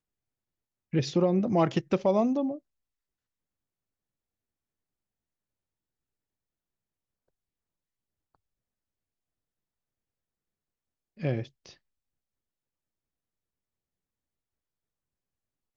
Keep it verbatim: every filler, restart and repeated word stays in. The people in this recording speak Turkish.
Restoranda, markette falan da mı? Evet.